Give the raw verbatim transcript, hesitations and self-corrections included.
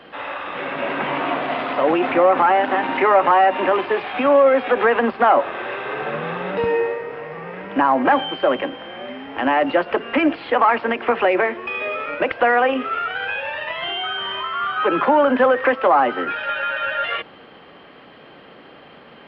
So we purify it and purify it until it's as pure as the driven snow. Now melt the silicon and add just a pinch of arsenic for flavor. Mix thoroughly and cool until it crystallizes.